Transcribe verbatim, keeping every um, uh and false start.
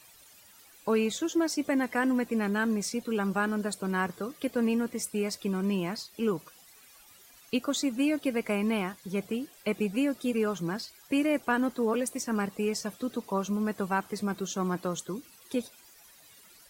Ο Ιησούς μας είπε να κάνουμε την ανάμνηση του λαμβάνοντας τον άρτο και τον ίνο της Θείας Κοινωνίας, Λουκ είκοσι δύο και δεκαεννέα, γιατί, επειδή ο Κύριος μας, πήρε επάνω του όλες τις αμαρτίες αυτού του κόσμου με το βάπτισμα του σώματός του, και